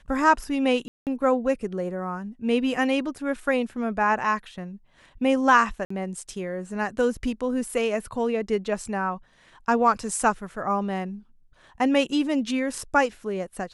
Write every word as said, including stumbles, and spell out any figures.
Perhaps we may even grow wicked later on, may be unable to refrain from a bad action, may laugh at men's tears and at those people who say, as Kolya did just now, "I want to suffer for all men," and may even jeer spitefully at such